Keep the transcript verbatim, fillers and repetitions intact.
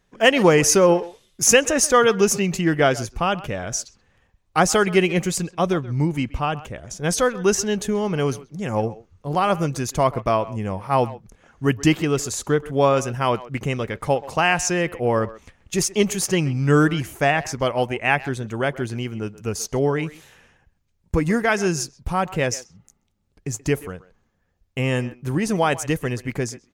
Anyway, so since I started listening to your guys' podcast, I started getting interested in other movie podcasts. And I started listening to them, and it was, you know, a lot of them just talk about, you know, how ridiculous a script was and how it became like a cult classic, or just interesting nerdy facts about all the actors and directors and even the, the story. But your guys' podcast is different. And the reason why it's different is because